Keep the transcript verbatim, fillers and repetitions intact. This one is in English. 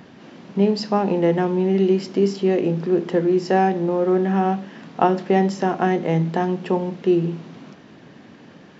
names found in the nominees' list this year include Theresa Noronha Alfian Sa'At and Tan Chong Tee